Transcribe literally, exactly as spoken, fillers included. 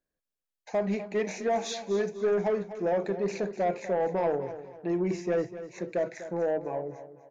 Planhigyn lluosflwydd byrhoedlog ydy llygad llo mawr, neu weithiau llygad llo mawr.